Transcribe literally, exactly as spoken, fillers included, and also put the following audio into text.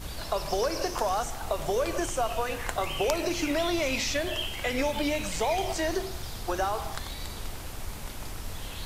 Avoid the cross, avoid the suffering, avoid the humiliation, and you'll be exalted without